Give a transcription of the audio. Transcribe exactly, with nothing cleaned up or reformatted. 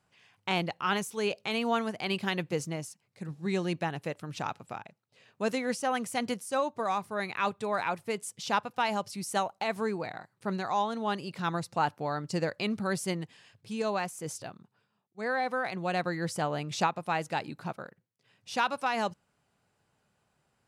And honestly, anyone with any kind of business could really benefit from Shopify. Whether you're selling scented soap or offering outdoor outfits, Shopify helps you sell everywhere, from their all-in-one e-commerce platform to their in-person P O S system. Wherever and whatever you're selling, Shopify's got you covered. Shopify helps